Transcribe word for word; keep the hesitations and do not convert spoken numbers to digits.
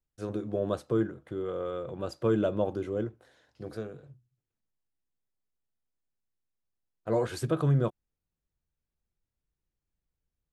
saison deux. Bon, on m'a spoil que, euh, on m'a spoil la mort de Joël. Donc ça- alors je sais pas comment il meurt.